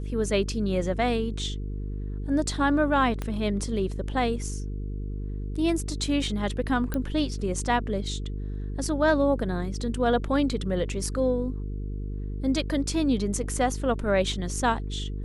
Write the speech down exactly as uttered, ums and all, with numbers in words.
he was eighteen years of age, and the time arrived for him to leave the place. The institution had become completely established as a well-organised and well-appointed military school, and it continued in successful operation as such